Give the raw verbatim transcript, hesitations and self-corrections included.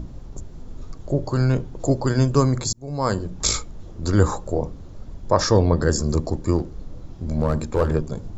кукольный кукольный домик из бумаги. Пф, да легко. Пошел в магазин, да купил бумаги туалетной.